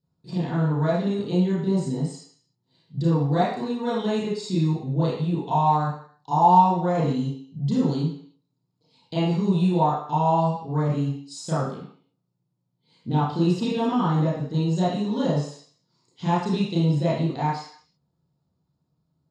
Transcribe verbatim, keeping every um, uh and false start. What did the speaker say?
can earn revenue in your business directly related to what you are already doing and who you are already serving. Now, please keep in mind that the things that you list have to be things that you actually